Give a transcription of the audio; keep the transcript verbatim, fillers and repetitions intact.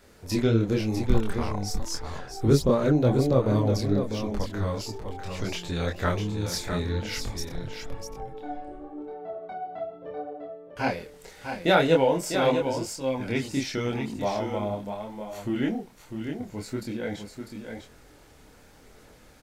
Siegel Vision, Siegel Vision. Du bist bei einem der wunderbaren Siegel Vision Podcasts. Ich wünsche dir ganz viel Spaß damit. Hi. Ja, hier bei uns, ja, hier bei uns ist ähm, richtig schön, richtig warmer, warmer Frühling. Frühling. Wo es fühlt sich eigentlich, wo es fühlt sich eigentlich